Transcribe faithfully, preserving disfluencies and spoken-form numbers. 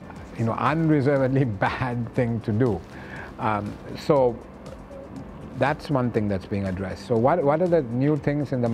you know, unreservedly bad thing to do. Um, so that's one thing that's being addressed. So what, what are the new things in the